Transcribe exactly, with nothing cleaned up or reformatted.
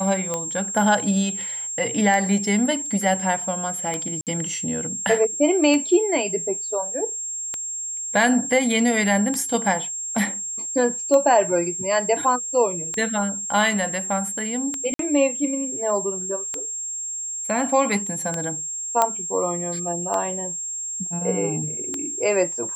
daha iyi olacak. Daha iyi e, ilerleyeceğimi ve güzel performans sergileyeceğimi düşünüyorum. Evet, senin mevkiin neydi peki Songül? Ben de yeni öğrendim, stoper. Ha, stoper bölgesinde, yani defansda oynuyorsun. Defan, aynen defanstayım. Benim mevkimin ne olduğunu biliyor musun? Sen forvettin sanırım. Santrfor oynuyorum ben de, aynen. Ee, Hmm. evet,